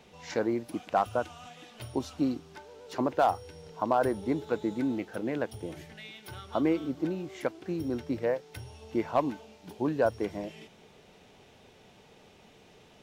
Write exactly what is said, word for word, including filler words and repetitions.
शरीर की ताकत, उसकी क्षमता हमारे दिन प्रतिदिन निखरने लगते हैं। हमें इतनी शक्ति मिलती है कि हम भूल जाते हैं